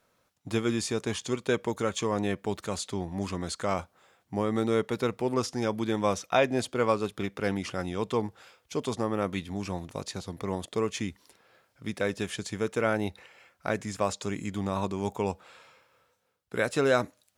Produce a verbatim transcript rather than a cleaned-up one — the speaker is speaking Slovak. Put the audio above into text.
deväťdesiate štvrté pokračovanie podcastu Mužom bodka es ká. Moje meno je Peter Podlesný a budem vás aj dnes prevádzať pri premýšľaní o tom, čo to znamená byť mužom v dvadsiatom prvom storočí. Vítajte všetci veteráni, aj tí z vás, ktorí idú náhodou okolo. Priatelia,